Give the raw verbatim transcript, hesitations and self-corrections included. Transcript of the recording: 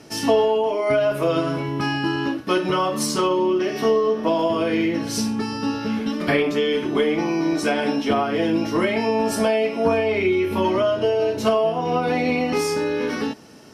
Forever, but not so, little boys. Painted wings and giant rings make way for other toys.